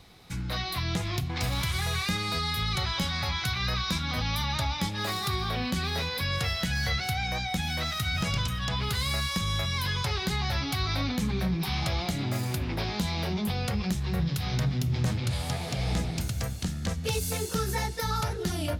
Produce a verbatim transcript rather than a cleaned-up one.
Песенку задорную